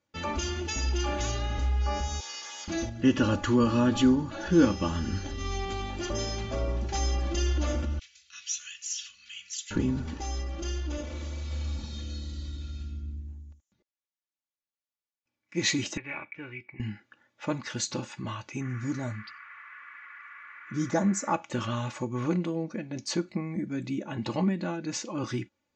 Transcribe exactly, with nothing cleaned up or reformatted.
Literaturradio Hörbahn Abseits vom Mainstream. Geschichte der Abderiten von Christoph Martin Wieland. Wie ganz Abdera vor Bewunderung und Entzücken über die Andromeda des Euripus